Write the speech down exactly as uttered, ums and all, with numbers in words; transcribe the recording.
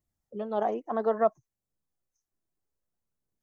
قولي لنا رأيك. انا جربت.